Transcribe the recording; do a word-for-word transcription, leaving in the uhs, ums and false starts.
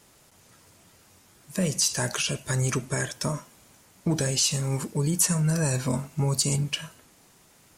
"Wejdź także, pani Ruperto, udaj się w ulicę na lewo, młodzieńcze."